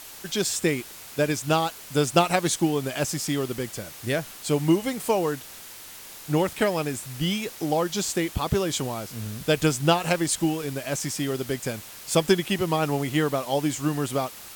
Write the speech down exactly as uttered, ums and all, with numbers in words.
Georgia State that is not does not have a school in the S E C or the Big Ten. Yeah. So moving forward, North Carolina is the largest state population-wise mm-hmm. that does not have a school in the S E C or the Big Ten. Something to keep in mind when we hear about all these rumors about